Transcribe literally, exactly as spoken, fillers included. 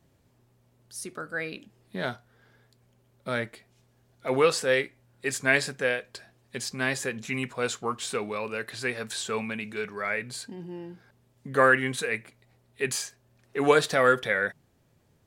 super great. Yeah. Like, I will say, it's nice that that it's nice that Genie Plus works so well there because they have so many good rides. Mm-hmm. Guardians, like, it's it was Tower of Terror.